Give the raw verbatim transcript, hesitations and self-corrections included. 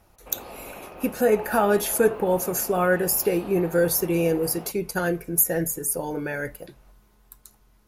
He played college football for Florida State University and was a two-time consensus All-American.